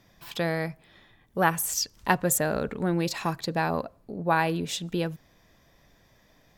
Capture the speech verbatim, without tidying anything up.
After last episode, when we talked about why you should be a